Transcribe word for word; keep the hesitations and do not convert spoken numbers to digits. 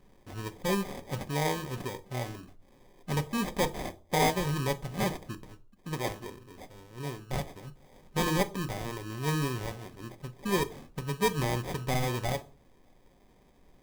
He was safe as long as he got home. And a few steps farther he met the housekeeper, the government, running up and down and wringing her hands for fear that the good man should die without